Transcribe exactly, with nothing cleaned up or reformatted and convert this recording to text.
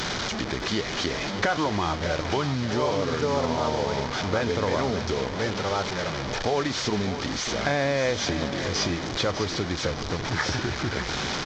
Ospite, chi è? Chi è? Carlo Maver, buongiorno. Buongiorno a voi. Ben trovato. Ben trovati veramente. Polistrumentista. Eh sì, eh sì, c'ha questo difetto.